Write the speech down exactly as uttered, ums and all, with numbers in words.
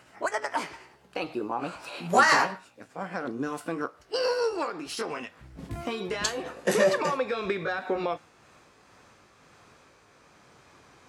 Thank you, Mommy. Wow. Hey, Daddy, if I had a middle finger, ooh, I'd be showing it. Hey, Daddy, when's Mommy gonna be back with my